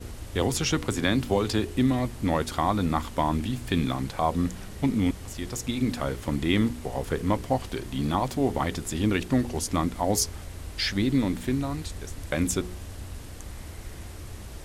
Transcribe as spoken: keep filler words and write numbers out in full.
Der russische Präsident wollte immer neutrale Nachbarn wie Finnland haben und nun passiert das Gegenteil von dem, worauf er immer pochte. Die NATO weitet sich in Richtung Russland aus. Schweden und Finnland, dessen Grenze